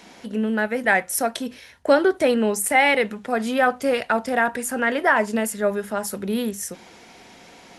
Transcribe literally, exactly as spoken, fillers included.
signo, na verdade. Só que quando tem no cérebro, pode alter- alterar a personalidade, né? Você já ouviu falar sobre isso?